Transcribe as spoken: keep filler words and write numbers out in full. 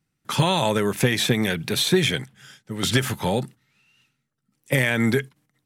call. They were facing a decision that was difficult. And